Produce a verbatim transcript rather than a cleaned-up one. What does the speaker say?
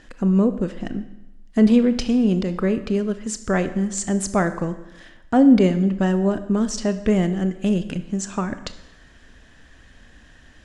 a mope of him, and he retained a great deal of his brightness and sparkle, undimmed by what must have been an ache in his heart.